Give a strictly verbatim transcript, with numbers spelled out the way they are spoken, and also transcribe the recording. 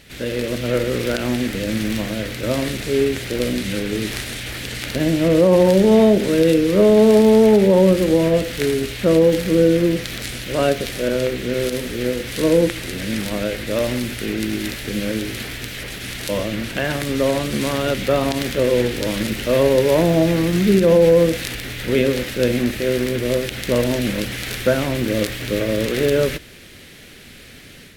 They went around in my donkey canoe. Sing roll away, roll o'er the water so blue. Like a feather will float in my donkey canoe. One hand on my bound toe, one toe on the oar. We'll sing to the song of sound of the river.